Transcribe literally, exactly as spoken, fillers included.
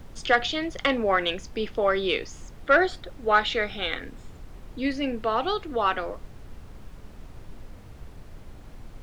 Instructions and warnings before use. First, wash your hands. Using bottled water